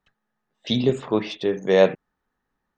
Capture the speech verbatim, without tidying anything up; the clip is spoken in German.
Viele Früchte werden